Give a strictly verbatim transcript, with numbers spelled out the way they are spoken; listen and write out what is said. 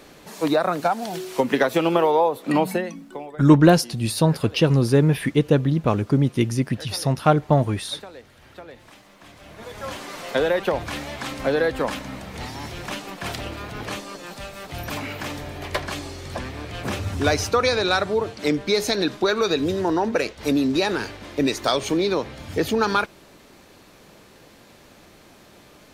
Ya arrancamos. Complicación número dos, no sé. L'oblast du centre Tchernozem fut établi par le comité exécutif central pan-russe. Hay derecho, hay derecho. La historia del Arbor empieza en el pueblo del mismo nombre, en Indiana, en Estados Unidos. Es una marca